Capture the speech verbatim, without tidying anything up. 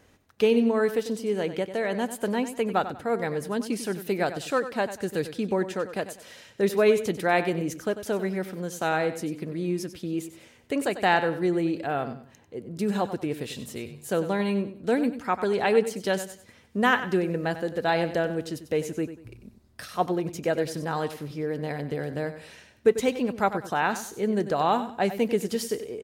gaining more efficiency as I get there. And that's the nice thing about the program is once you sort of figure out the shortcuts, because there's keyboard shortcuts, there's ways to drag in these clips over here from the side so you can reuse a piece. Things like that are really, um, do help with the efficiency. So learning, learning properly, I would suggest not doing the method that I have done, which is basically cobbling together some knowledge from here and there and there and there. But taking a proper class in the D A W, I think, is just